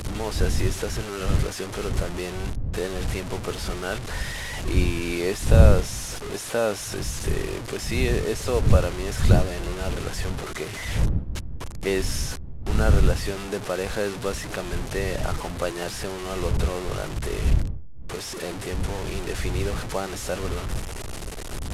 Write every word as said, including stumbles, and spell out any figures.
como, o sea, si estás en una relación, pero también tener tiempo personal. Y estas, estas, este, pues sí, esto para mí es clave en una relación, porque es una relación de pareja, es básicamente acompañarse uno al otro durante, pues, el tiempo indefinido que puedan estar, ¿verdad?